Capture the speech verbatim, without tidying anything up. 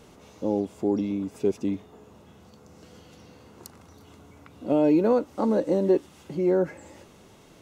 oh, forty, fifty. Uh, you know what? I'm going to end it here.